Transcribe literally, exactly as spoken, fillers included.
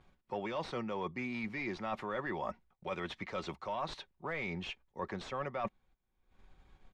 But we also know a B E V is not for everyone, whether it's because of cost, range, or concern about